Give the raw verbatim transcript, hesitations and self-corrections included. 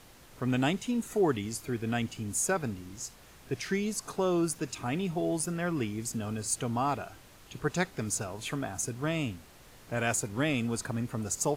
From the nineteen forties through the nineteen seventies, the trees closed the tiny holes in their leaves known as stomata to protect themselves from acid rain. That acid rain was coming from the sulfur